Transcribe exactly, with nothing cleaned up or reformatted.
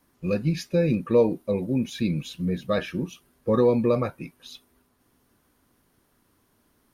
La llista inclou alguns cims més baixos però emblemàtics.